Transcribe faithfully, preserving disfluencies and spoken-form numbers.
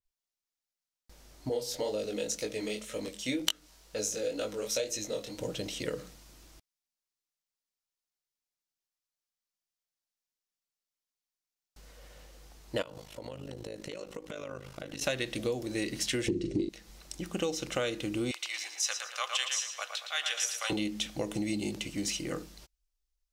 Most small elements can be made from a cube, as the number of sides is not important here. Now, for modeling the tail propeller, I decided to go with the extrusion technique. You could also try to do it using separate objects, but I just find it more convenient to use here.